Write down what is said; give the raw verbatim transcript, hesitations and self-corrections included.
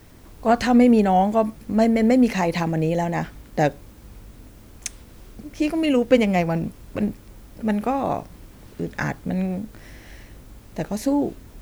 ก็ถ้าไม่มีน้องก็ไม่ไม่ไม่มีใครทำอันนี้แล้วนะแต่พี่ก็ไม่รู้เป็นยังไงมันมันมันก็อึดอัดมันแต่ก็สู้